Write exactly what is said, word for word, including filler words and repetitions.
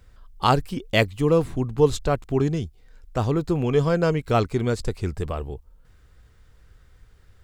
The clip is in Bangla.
আর কি একজোড়াও ফুটবল স্টাড পরে নেই? তাহলে তো মনে হয় না আমি কালকের ম্যাচটা খেলতে পারব।